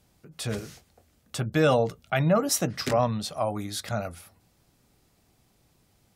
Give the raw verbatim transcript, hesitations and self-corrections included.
to to build, I noticed the drums always kind of